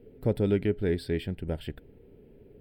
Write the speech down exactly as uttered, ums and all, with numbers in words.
کاتالوگ پلی استیشن تو بخش